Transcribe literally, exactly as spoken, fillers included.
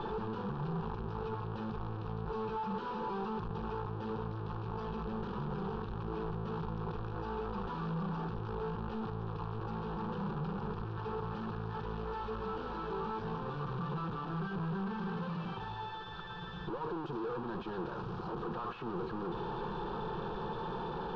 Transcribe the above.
Welcome to the Urban Agenda, a production of the community.